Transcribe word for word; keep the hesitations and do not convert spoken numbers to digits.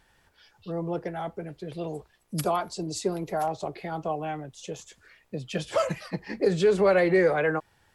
room looking up, and if there's little dots in the ceiling tiles, I'll count all them. It's just, it's just, it's just what I do. I don't know.